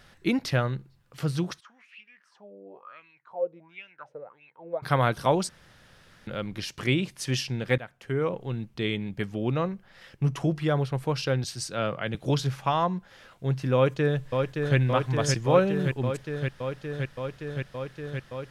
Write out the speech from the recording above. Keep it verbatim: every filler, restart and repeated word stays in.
intern versucht, zu viel zu ähm, koordinieren, dass dann irgendwann kam halt raus, ähm, Gespräch zwischen Redakteur und den Bewohnern. Nutopia, muss man vorstellen, es ist äh, eine große Farm und die Leute, Leute können Leute, machen, was sie wollen. Leute, Leute, Leute, Leute, Leute, Leute,